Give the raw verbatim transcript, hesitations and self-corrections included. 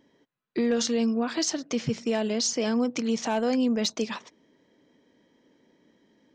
Los lenguajes artificiales se han utilizado en investigación.